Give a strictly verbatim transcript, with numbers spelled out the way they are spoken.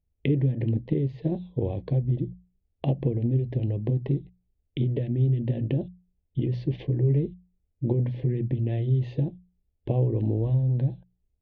Edward Muteesa owa kabiri, Apollo Milton Obote, Idi Amin Dada, Yusuf Lule, Godfrey Binaisa, Paulo Muwanga,